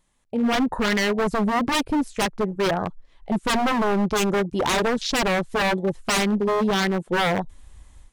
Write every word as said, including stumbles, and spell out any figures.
In one corner was a rudely constructed reel, and from the loom dangled the idle shuttle filled with fine blue yarn of wool.